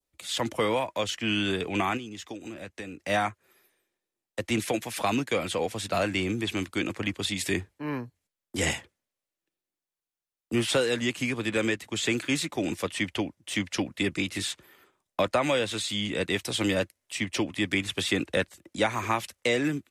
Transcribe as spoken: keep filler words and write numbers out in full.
som prøver at skyde onanien i skoene, at den er, at det er en form for fremmedgørelse over for sit eget legeme, hvis man begynder på lige præcis det. Mm. Ja. Nu sad jeg lige og kiggede på det der med, at det kunne sænke risikoen for type to, type to diabetes. Og der må jeg så sige, at eftersom jeg er type to diabetes patient, at jeg har haft alle